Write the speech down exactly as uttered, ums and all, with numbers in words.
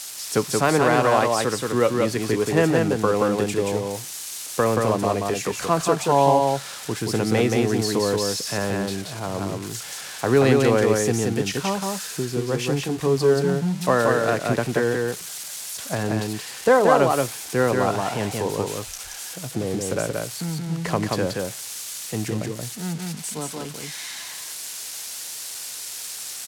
So, so Simon, Simon Rattle, Rattle, I sort of sort grew up musically with him in the Berlin Digital, Berlin Philharmonic Digital Concert Hall, which was an amazing resource, and um, I really enjoy Semyon Bychkov, who's a Russian composer or a conductor, and there are a lot of there are a lot of handful of, of names that I've mm-hmm. come, come to enjoy. enjoy. Mm-hmm. It's lovely.